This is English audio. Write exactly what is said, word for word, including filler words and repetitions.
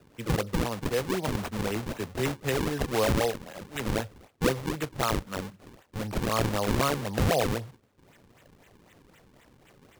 You've got to balance everyone's needs, the G P as well, you know, every department, and try and align them all